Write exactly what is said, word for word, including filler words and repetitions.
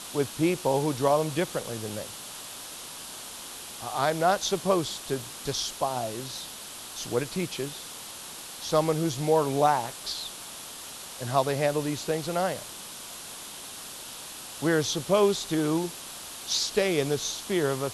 with people who draw them differently than me. I'm not supposed to despise, that's what it teaches, someone who's more lax in how they handle these things than I am. We're supposed to stay in the sphere of